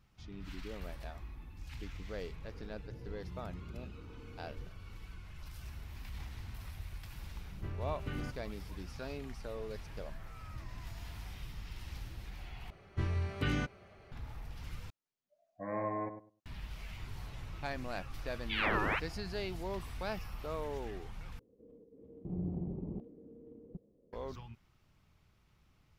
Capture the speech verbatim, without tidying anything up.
you need to be doing right now. Be great. That's another. That's the rare spawn. You can't. I don't know. Well, this guy needs to be slain, so let's kill him. Time left, seven minutes. This is a world quest, though. World